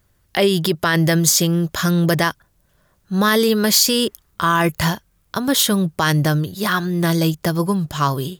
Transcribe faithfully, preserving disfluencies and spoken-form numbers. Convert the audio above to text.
ꯑꯩꯒꯤ ꯄꯥꯟꯗꯝꯁꯤꯡ ꯐꯪꯕꯗ ꯃꯥꯂꯦꯝ ꯑꯁꯤ ꯑꯔꯊ ꯑꯃꯁꯨꯡ ꯄꯥꯟꯗꯝ ꯌꯥꯝꯅ ꯂꯩꯇꯕꯒꯨꯝ ꯐꯥꯎꯏ꯫